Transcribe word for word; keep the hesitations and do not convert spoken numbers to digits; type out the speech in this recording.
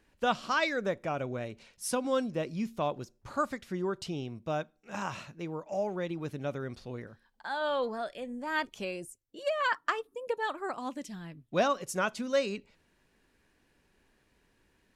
The hire that got away, someone that you thought was perfect for your team, but ah, they were already with another employer. Oh, well, in that case, yeah, I think about her all the time. Well, it's not too late.